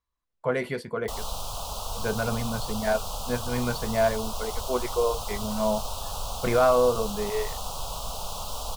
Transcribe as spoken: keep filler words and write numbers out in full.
colegios y colegios. Entonces no es lo mismo enseñar, no es lo mismo enseñar en un colegio público que en uno privado donde